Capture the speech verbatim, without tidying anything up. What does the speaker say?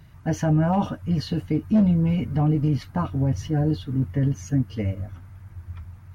À sa mort, il se fait inhumer dans l'église paroissiale sous l'autel Saint-Clair.